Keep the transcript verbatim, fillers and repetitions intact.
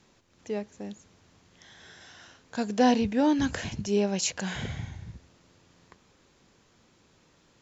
когда ребенок девочка